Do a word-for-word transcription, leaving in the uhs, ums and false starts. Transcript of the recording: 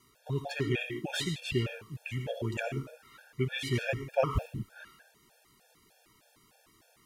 enterré au cimetière du Mont-Royal, le plus célèbre par le